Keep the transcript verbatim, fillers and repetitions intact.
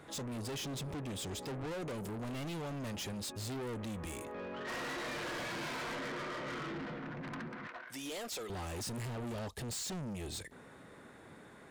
of musicians and producers the world over when anyone mentions zero D B. The answer lies in how we all consume music.